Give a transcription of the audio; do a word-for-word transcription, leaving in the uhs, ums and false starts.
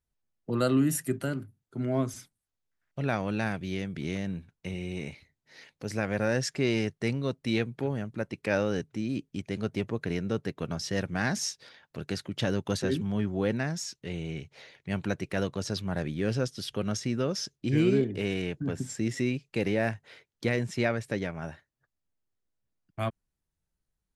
Hola Luis, ¿qué tal? ¿Cómo vas? Hola, hola, bien, bien. Eh, pues la verdad es que tengo tiempo, me han platicado de ti y tengo tiempo queriéndote conocer más porque he escuchado cosas Sí, muy buenas, eh, me han platicado cosas maravillosas tus conocidos y chévere. eh, pues sí, sí, quería, ya ansiaba esta llamada. Ah,